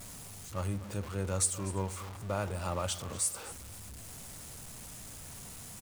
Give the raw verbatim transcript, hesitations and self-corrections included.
شاهین طبق دستور گفت بله همش درسته.